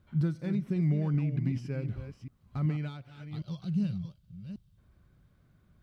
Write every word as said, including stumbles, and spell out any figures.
Does anything more need to be said? I mean, I, I again.